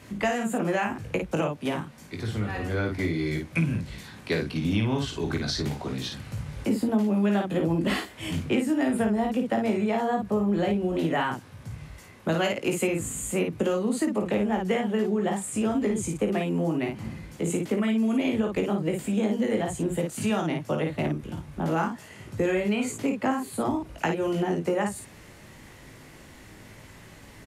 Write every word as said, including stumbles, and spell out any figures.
Cada enfermedad es propia. ¿Esta es una enfermedad que, que adquirimos o que nacemos con ella? Es una muy buena pregunta. Es una enfermedad que está mediada por la inmunidad, ¿verdad? Se, se produce porque hay una desregulación del sistema inmune. El sistema inmune es lo que nos defiende de las infecciones, por ejemplo, ¿verdad? Pero en este caso hay una alteración